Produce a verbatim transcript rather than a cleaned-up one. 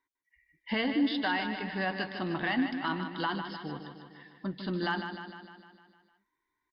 Heldenstein gehörte zum Rentamt Landshut und zum Land